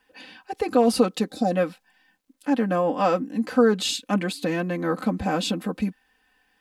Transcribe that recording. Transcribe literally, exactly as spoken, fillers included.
I think also to kind of, I don't know, uh, encourage understanding or compassion for people.